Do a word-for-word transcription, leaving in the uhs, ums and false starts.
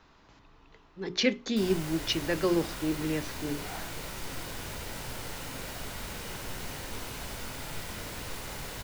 начерти ебучий да глохни блесны.